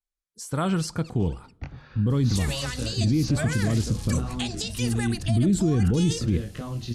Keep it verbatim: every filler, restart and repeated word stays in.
Stražarska kola, broj dva, dvije tisuće dvadeset prve. Blizu je bolji svijet.